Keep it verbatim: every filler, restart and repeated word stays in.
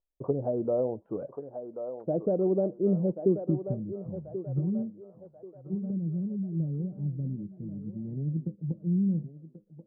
میکنی هیولای اون توه سعی کرده بودن این حس رو توش تنید این به نظر من لایه اولی بود که میگیدی، یعنی با این